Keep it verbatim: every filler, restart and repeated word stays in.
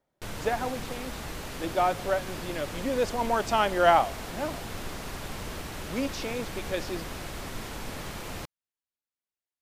Is that how we change? That God threatens, you know, if you do this one more time, you're out. No. We change because his